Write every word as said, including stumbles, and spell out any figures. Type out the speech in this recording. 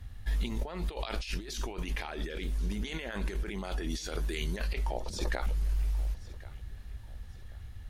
In quanto arcivescovo di Cagliari, diviene anche primate di Sardegna e Corsica.